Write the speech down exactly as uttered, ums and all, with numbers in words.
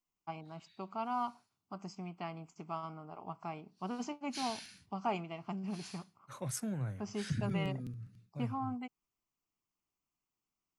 たいな人から、私みたいに一番なんだろう、若い、私が一番若いみたいな感じなんですよ。あ、そうなんや。年下うで、ん。はいはい。基本的